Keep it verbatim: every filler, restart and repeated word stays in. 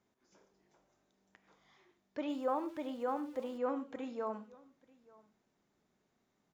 прием прием прием прием